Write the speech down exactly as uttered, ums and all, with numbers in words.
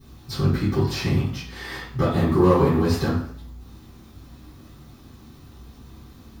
It's when people change but and grow in wisdom.